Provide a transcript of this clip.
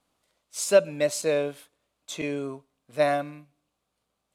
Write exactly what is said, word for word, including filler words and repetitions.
submissive to them.